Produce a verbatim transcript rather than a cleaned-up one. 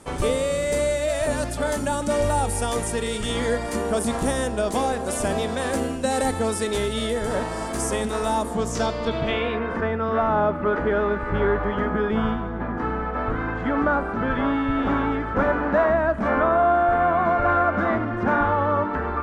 Yeah, turn down the loud sound city here, cause you can't avoid the sentiment that echoes in your ear. Saying love will stop the pain, saying love will kill the fear. Do you believe? You must believe when there's no